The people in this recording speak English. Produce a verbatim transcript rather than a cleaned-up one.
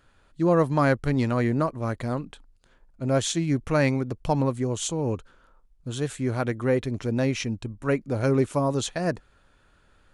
You are of my opinion, are you not, Viscount? And I see you playing with the pommel of your sword, as if you had a great inclination to break the Holy Father's head."